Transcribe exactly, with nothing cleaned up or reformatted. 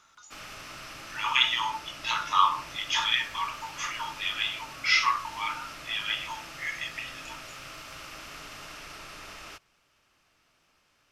Le rayon Itata est créé par le confluent des rayons Cholquan et rayons U et Bile.